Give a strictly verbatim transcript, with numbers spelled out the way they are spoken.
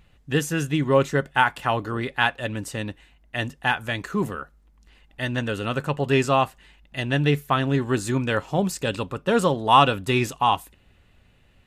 This is the road trip at Calgary, at Edmonton, and at Vancouver. And then there's another couple days off, and then they finally resume their home schedule, but there's a lot of days off.